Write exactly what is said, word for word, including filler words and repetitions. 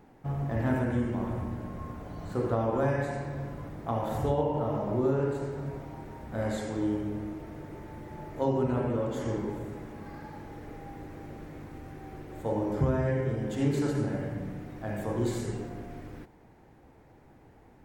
and have a new mind. So direct our thought, our words, as we open up your truth. For we pray in Jesus' name and for His sake.